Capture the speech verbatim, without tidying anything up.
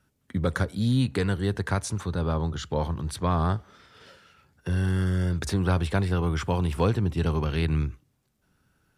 über K I-generierte Katzenfutterwerbung gesprochen. Und zwar, äh, beziehungsweise habe ich gar nicht darüber gesprochen, ich wollte mit dir darüber reden,